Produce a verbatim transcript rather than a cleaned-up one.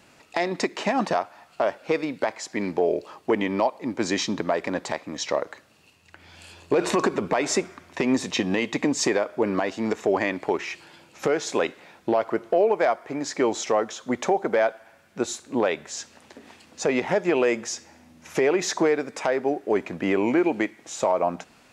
and to counter a heavy backspin ball when you're not in position to make an attacking stroke. Let's look at the basic things that you need to consider when making the forehand push. Firstly, like with all of our ping skill strokes, we talk about the legs. So you have your legs fairly square to the table, or you can be a little bit side on.